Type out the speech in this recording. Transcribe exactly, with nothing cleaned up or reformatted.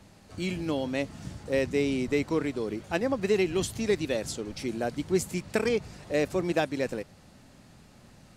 il nome eh, dei, dei corridori. Andiamo a vedere lo stile diverso, Lucilla, di questi tre eh, formidabili atleti.